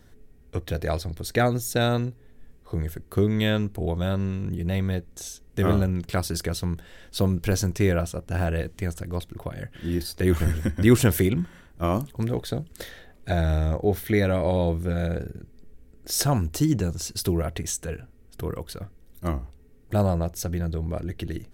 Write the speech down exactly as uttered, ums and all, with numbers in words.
uppträtt i Allsång på Skansen, sjunger för kungen, påven, you name it. Det är ja. väl den klassiska som, som presenteras att det här är Tensta Gospel Choir. Just det. Det gjorts en, det gjorts en film ja. om det också. Uh, och flera av uh, samtidens stora artister står det också. Ja. Bland annat Sabina Dumba, Lykke Li.